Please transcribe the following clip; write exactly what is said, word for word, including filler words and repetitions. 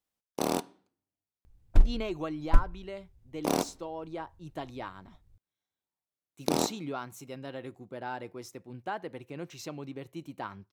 ineguagliabile della storia italiana. Ti consiglio anzi di andare a recuperare queste puntate perché noi ci siamo divertiti tanto.